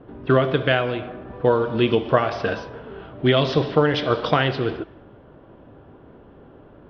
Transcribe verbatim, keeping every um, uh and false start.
throughout the Valley for legal process. We also furnish our clients with